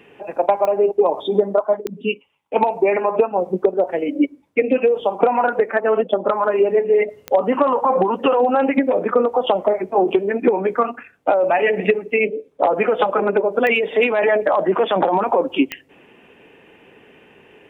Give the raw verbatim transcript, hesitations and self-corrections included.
କଥା କରାଯାଇଛି, ଅକ୍ସିଜେନ ରଖାଯାଇଛି ଏବଂ ବେଡ୍ ମଧ୍ୟ ମଜବୁତ କରି ରଖାଯାଇଛି। କିନ୍ତୁ ଯୋଉ ସଂକ୍ରମଣ ଦେଖାଯାଉଛି ସଂକ୍ରମଣ ଇଏରେ ଯେ ଅଧିକ ଲୋକ ଗୁରୁତ୍ୱ ରହୁନାହାନ୍ତି କିନ୍ତୁ ଅଧିକ ଲୋକ ସଂକ୍ରମିତ ହଉଛନ୍ତି। ଯେମିତି ଓମିକ୍ରନ୍ ଭାରିଏଣ୍ଟ ଯେମିତି ଅଧିକ ସଂକ୍ରମିତ କରୁଥିଲା ଇଏ ସେଇ ଭାରିଏଣ୍ଟ ଅଧିକ ସଂକ୍ରମଣ କରୁଛି।